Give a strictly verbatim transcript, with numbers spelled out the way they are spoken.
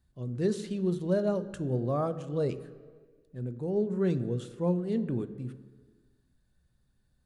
On this he was led out to a large lake, and a gold ring was thrown into it before